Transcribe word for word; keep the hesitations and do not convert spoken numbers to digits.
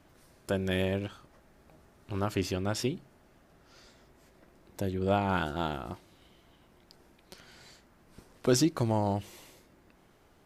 tener una afición así. Te ayuda a... Pues sí, como...